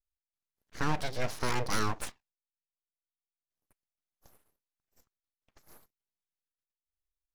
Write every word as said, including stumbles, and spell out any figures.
How did you find out?